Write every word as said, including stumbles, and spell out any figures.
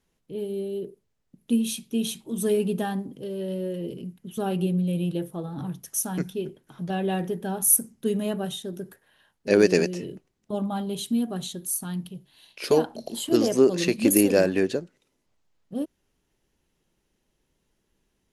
e, değişik değişik uzaya giden e, uzay gemileriyle falan artık sanki haberlerde daha sık duymaya başladık. E, Evet, evet. Normalleşmeye başladı sanki. Ya Çok şöyle hızlı yapalım şekilde mesela. ilerliyor hocam.